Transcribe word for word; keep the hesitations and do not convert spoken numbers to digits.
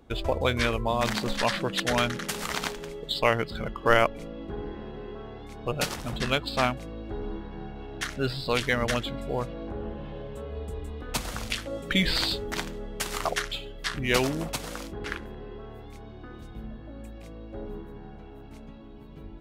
Just like any other mods, this is my first one. Sorry it's kind of crap. But until next time, this is Gamer one two four. Peace out. Yo.